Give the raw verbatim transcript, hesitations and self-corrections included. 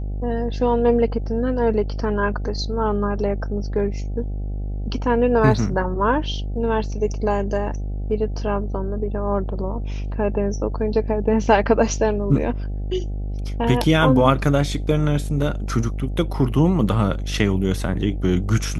Ee, şu an memleketimden öyle iki tane arkadaşım var. Onlarla yakınız, görüşürüz. İki tane Hı hı. üniversiteden var. Üniversitedekiler de biri Trabzonlu, biri Ordulu. Karadeniz'de okuyunca Karadeniz arkadaşların oluyor. Ee, Peki yani bu on, arkadaşlıkların arasında çocuklukta kurduğun mu daha şey oluyor sence, böyle güçlü